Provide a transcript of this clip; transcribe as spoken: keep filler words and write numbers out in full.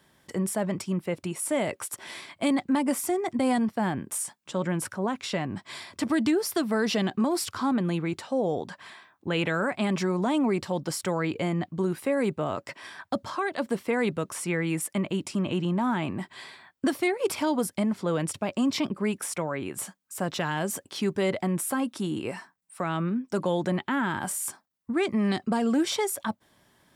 In seventeen fifty-six, in Magazine des Enfants, Children's Collection, to produce the version most commonly retold. Later, Andrew Lang retold the story in Blue Fairy Book, a part of the Fairy Book series in eighteen eighty-nine. The fairy tale was influenced by ancient Greek stories, such as Cupid and Psyche, from The Golden Ass, written by Lucius Ap-